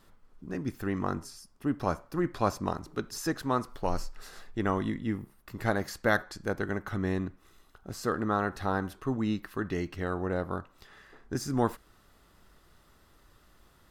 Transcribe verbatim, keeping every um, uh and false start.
maybe three months, three plus, three plus months, but six months plus, you know, you, you can kind of expect that they're going to come in a certain amount of times per week for daycare or whatever. This is more